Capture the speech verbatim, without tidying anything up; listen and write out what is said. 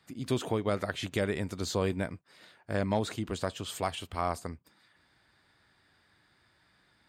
he does quite well to actually get it into the side net. Uh, most keepers, that just flashes past, and